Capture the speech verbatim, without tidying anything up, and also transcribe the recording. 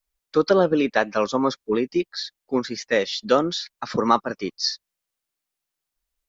Tota l'habilitat dels homes polítics consisteix, doncs, a formar partits.